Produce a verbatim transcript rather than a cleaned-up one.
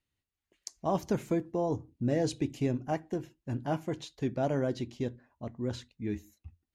After football, Mays became active in efforts to better educate at-risk youth.